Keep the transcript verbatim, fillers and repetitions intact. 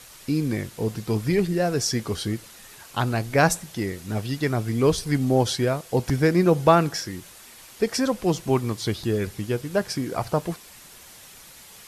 είναι ότι το δύο χιλιάδες είκοσι αναγκάστηκε να βγει και να δηλώσει δημόσια ότι δεν είναι ο Banksy. Δεν ξέρω πώς μπορεί να τους έχει έρθει, γιατί εντάξει, αυτά που